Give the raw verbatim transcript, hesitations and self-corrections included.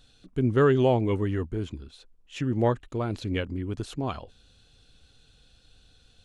"Been very long over your business," she remarked, glancing at me with a smile.